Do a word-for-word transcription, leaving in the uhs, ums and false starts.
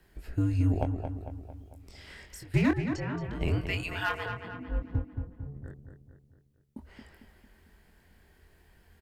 of who you are. So if you're doubting that you haven't